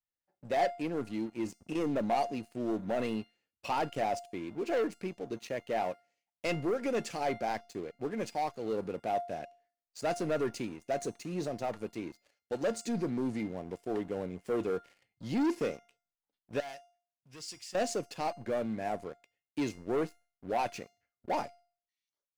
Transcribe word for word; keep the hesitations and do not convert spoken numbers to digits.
That interview is in the Motley Fool Money podcast feed, which I urge people to check out. And we're going to tie back to it. We're going to talk a little bit about that. So that's another tease. That's a tease on top of a tease. But let's do the movie one before we go any further. You think that the success of Top Gun Maverick is worth watching. Why?